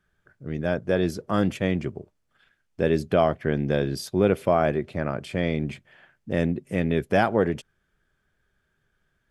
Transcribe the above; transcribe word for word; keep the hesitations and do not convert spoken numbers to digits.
I mean, that that is unchangeable. That is doctrine that is solidified. It cannot change. And and if that were to